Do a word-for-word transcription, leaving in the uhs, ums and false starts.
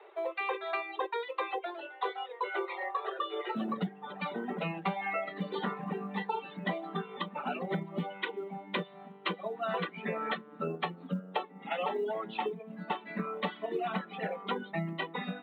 I don't want you to pull out